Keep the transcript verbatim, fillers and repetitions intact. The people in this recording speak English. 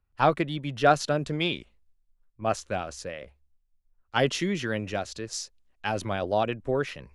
How could ye be just unto me? Must thou say, I choose your injustice as my allotted portion.